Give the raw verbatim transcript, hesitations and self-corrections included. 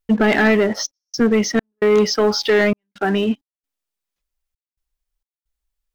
by artists, so they sound very soul-stirring and funny.